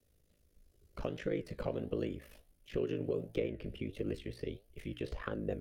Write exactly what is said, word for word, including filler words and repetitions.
Contrary to common belief, children won't gain computer literacy if you just hand them